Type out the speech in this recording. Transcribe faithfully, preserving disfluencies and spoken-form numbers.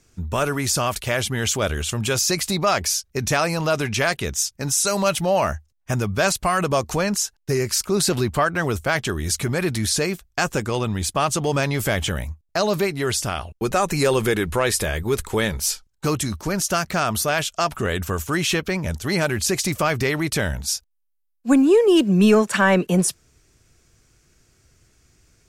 Buttery soft cashmere sweaters from just sixty bucks, Italian leather jackets, and so much more. And the best part about Quince, they exclusively partner with factories committed to safe, ethical, and responsible manufacturing. Elevate your style without the elevated price tag with Quince. Go to quince.com slash upgrade for free shipping and three sixty-five day returns. When you need mealtime inspiration,